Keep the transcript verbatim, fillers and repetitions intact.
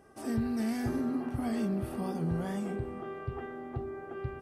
And then praying for the rain.